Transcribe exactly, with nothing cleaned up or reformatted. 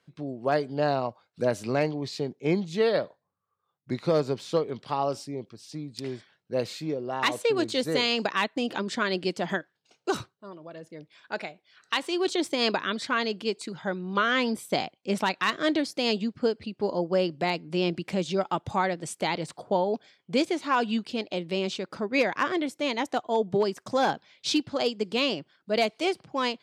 people right now that's languishing in jail because of certain policy and procedures that she allowed. I see to what exist. You're saying, but I think I'm trying to get to her. I don't know what that's giving. Okay. I see what you're saying, but I'm trying to get to her mindset. It's like, I understand you put people away back then because you're a part of the status quo. This is how you can advance your career. I understand that's the old boys club. She played the game. But at this point,